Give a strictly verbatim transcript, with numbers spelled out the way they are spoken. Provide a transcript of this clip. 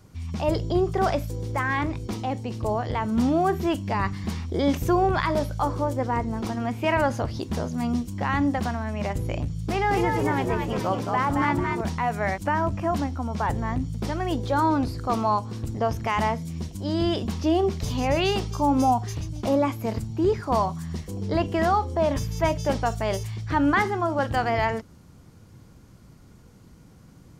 El intro es tan épico, la música, el zoom a los ojos de Batman cuando me cierra los ojitos, me encanta cuando me mira así. mil novecientos noventa y cinco, Batman, Batman Forever, Val Kilmer como Batman, Tommy Lee Jones como Dos Caras y Jim Carrey como el Acertijo. Le quedó perfecto el papel, jamás hemos vuelto a ver al